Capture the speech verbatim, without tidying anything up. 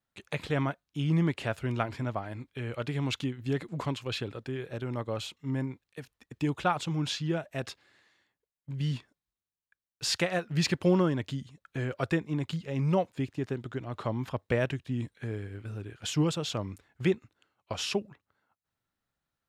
erklære mig enig med Catherine langt hen ad vejen, øh, og det kan måske virke ukontroversielt, og det er det jo nok også. Men det er jo klart, som hun siger, at vi skal, vi skal bruge noget energi, øh, og den energi er enormt vigtig, at den begynder at komme fra bæredygtige øh, hvad hedder det, ressourcer som vind og sol.